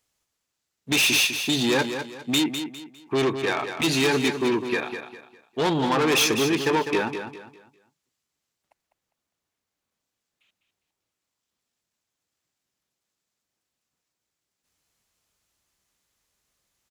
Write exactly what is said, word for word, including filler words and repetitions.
Bir şiş, bir ciğer, bir kuyruk yağı. Bir ciğer, bir kuyruk yağı. On numara beş yıldız bir kebap ya.